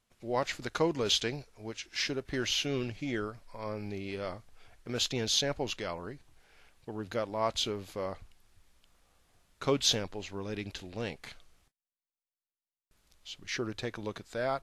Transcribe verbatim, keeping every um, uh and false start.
watch for the code listing, which should appear soon here on the uh, M S D N samples gallery, where we've got lots of uh, code samples relating to Link. So be sure to take a look at that.